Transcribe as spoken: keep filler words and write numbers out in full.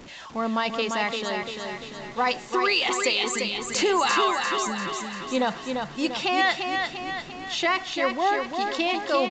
Or in my or case, in my actually, case, actually, write three essays in two hours. You know, you know, you can't, you can't check your work. You can't go